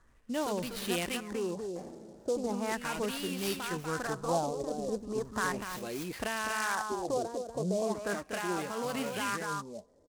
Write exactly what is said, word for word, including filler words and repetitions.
No, she aprendeu. Tinha Force Nature Worker Wall. Para cortar, para valorizar.